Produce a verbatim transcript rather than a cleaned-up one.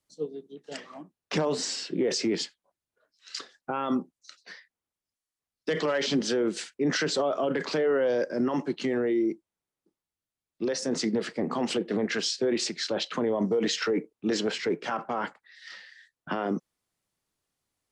So they did that wrong? Cal's, yes, he is. Um, declarations of interest. I, I'll declare a, a non-pecuniary, less than significant conflict of interest, thirty-six slash twenty-one Burleigh Street, Elizabeth Street car park. Um,